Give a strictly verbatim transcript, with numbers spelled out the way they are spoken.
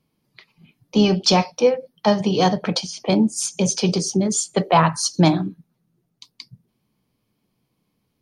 The objective of the other participants is to dismiss the batsman.